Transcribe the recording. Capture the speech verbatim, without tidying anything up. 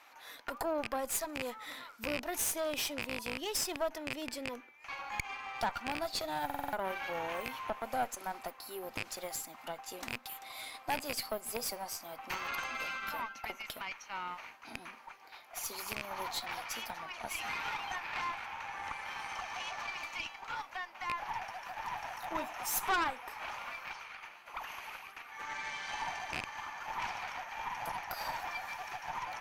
какого бойца мне выбрать в следующем видео. Если в этом видео... Ну... Так, мы начинаем второй бой. Попадаются нам такие вот интересные противники. Надеюсь, хоть здесь у нас не отнимут кубки. В середине лучше найти, там опасно. Ой, спайк!